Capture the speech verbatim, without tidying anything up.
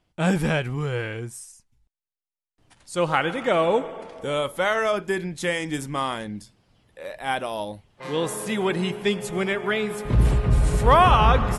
I've had worse. So how did it go? The Pharaoh didn't change his mind. At all. We'll see what he thinks when it rains frogs!